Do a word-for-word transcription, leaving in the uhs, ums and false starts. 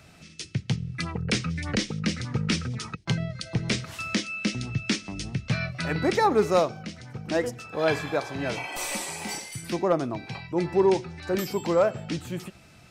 Impeccable ça. Next. Ouais, super, c'est génial. Chocolat maintenant. Donc Polo, t'as du chocolat, il te suffit